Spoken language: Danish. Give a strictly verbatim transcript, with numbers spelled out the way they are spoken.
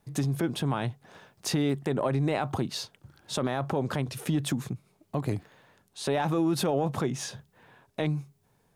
PlayStation fem til mig til den ordinære pris, som er på omkring de fire tusind. Okay. Så jeg har været ude til overpris. Ikke?